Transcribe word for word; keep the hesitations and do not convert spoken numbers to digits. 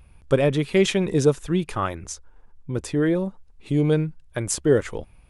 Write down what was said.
But education is of three kinds: material, human, and spiritual.